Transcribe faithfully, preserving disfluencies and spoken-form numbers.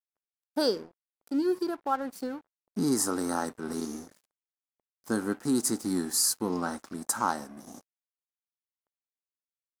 Hey, can you heat up water too? Easily, I believe. The repeated use will likely tire me.